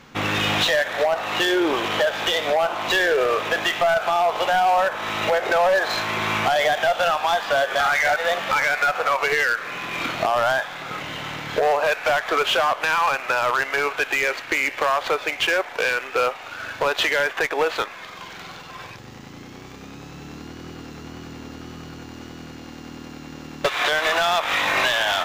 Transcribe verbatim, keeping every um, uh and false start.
Check one, two, testing one, two, fifty-five miles an hour, wind noise. I got nothing on my side now. I got anything? I got nothing over here. Alright. We'll head back to the shop now and uh, remove the D S P processing chip and uh, let you guys take a listen. Turning off now.